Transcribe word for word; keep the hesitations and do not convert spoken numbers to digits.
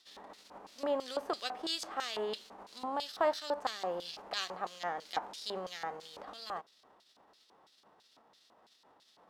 มินรู้สึกว่าพี่ชัยไม่ค่อยเข้าใจการทำงานกับทีมงานนี้เท่าไหร่